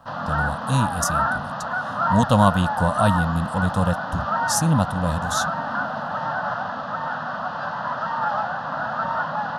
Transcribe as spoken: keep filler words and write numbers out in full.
Ottelua ei esiintynyt. Muutama viikkoa aiemmin oli todettu silmätulehdus